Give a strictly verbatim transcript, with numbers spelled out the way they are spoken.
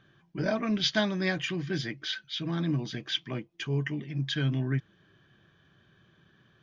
Without understanding the actual physics, some animals exploit total internal retardancy.